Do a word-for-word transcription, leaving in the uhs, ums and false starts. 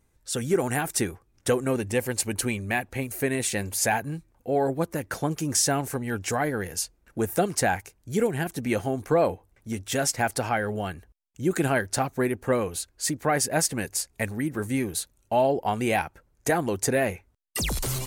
So you don't have to. Don't know the difference between matte paint finish and satin? Or what that clunking sound from your dryer is? With Thumbtack, you don't have to be a home pro. You just have to hire one. You can hire top-rated pros, see price estimates, and read reviews, all on the app. Download today.